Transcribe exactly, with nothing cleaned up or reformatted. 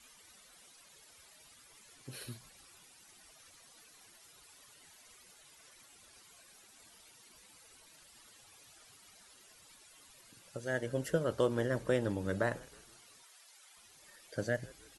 Thật ra thì hôm trước là tôi mới làm quen được một người bạn. Thật ra thì